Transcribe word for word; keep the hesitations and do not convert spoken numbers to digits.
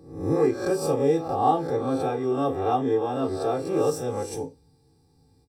હું એક જ સમયે તમામ કર્મચારીઓના વિરામ લેવાના વિચારથી અસહમત છું.